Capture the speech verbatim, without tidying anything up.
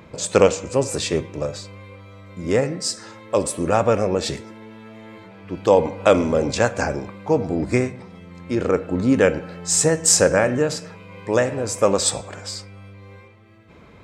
Els trossos dels deixebles i ells els donaven a la gent. Tothom en menjà tant com volgué i recolliren set senalles plenes de les sobres.